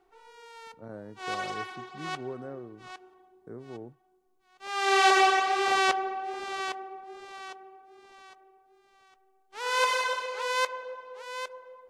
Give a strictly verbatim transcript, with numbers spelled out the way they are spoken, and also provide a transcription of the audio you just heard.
É, então, eu fico de boa, né? Eu, eu vou.